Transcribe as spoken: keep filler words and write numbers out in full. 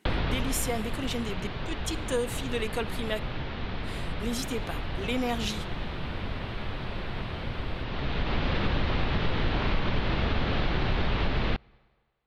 des lycéennes, des collégiennes, des, des petites filles de l'école primaire, n'hésitez pas, l'énergie.